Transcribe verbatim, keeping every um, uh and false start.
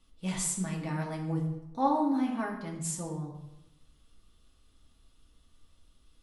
Yes, my darling, with all my heart and soul.